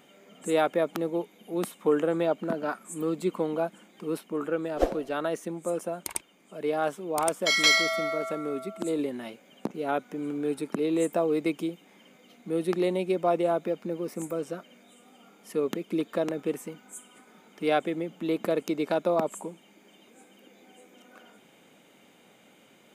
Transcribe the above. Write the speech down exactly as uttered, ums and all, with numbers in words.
तो यहाँ पे अपने को उस फोल्डर में अपना म्यूजिक होगा तो उस फोल्डर में आपको जाना है सिंपल सा, और यहाँ वहाँ से अपने को सिंपल सा म्यूजिक ले लेना है। तो यहाँ पे म्यूजिक ले लेता हूँ। ये देखिए म्यूजिक लेने के बाद यहाँ पे अपने को सिंपल सा सेव पे क्लिक करना फिर से। तो यहाँ पे मैं प्ले करके दिखाता हूँ आपको।